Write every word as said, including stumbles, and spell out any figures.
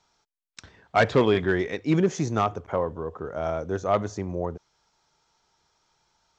I totally agree. And even if she's not the power broker, uh, there's obviously more than